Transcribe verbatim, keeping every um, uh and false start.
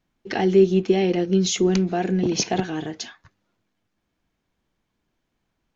Horrek alde egitea eragin zuen barne liskar garratza.